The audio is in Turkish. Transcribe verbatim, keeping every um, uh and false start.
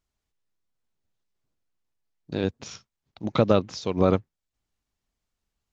Evet. Bu kadardı sorularım.